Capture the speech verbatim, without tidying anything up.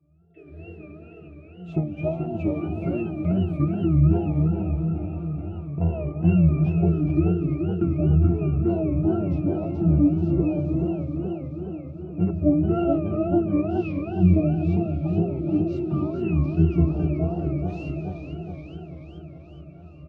Sometimes I think life is gone in this way, if we're good, no one's watching this stuff. And if we're bad, honest, lots of experiences in our lives.